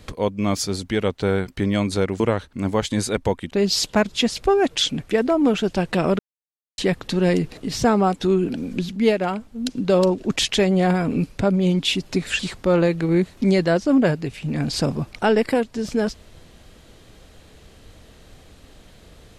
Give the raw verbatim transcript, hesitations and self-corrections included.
od nas zbiera te pieniądze w górach właśnie z epoki. To jest wsparcie społeczne. Wiadomo, że taka organizacja, która sama tu zbiera do uczczenia pamięci tych wszystkich poległych, nie dadzą rady finansowo. Ale każdy z nas